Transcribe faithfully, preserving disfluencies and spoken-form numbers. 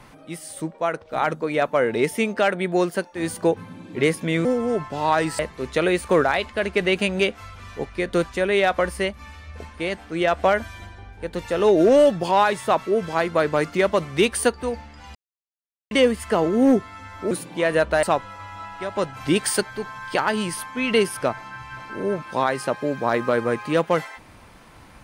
इस super car को यहाँ पर रेसिंग कार भी बोल सकते हो, इसको रेस में ओ भाई। तो चलो इसको राइड करके देखेंगे। ओके तो चलो यहाँ पर से ओके तो यहाँ पर ओके तो चलो ओ भाई साहब ओ भाई भाई भाई तो यहाँ पर देख सकते हो इसका ओ उस किया जाता है साहब। यहाँ पर देख सकते हो क्या ही स्पीड है इसका। ओ भाई साहब ओ भाई भाई भाई तो यहाँ पर